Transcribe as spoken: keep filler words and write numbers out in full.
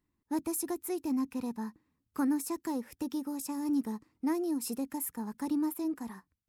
私がついてなければ、この社会不適合者兄が何をしでかすかわかりませんから。